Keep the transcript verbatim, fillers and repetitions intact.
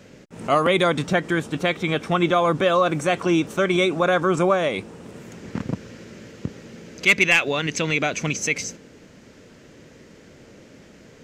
Our radar detector is detecting a twenty dollar bill at exactly thirty-eight whatevers away. Can't be that one, it's only about twenty-six